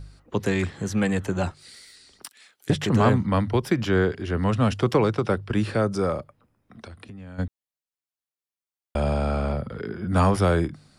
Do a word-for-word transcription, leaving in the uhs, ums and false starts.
po tej zmene teda? Čo, mám, mám pocit, že, že možno až toto leto tak prichádza taký nejak uh, naozaj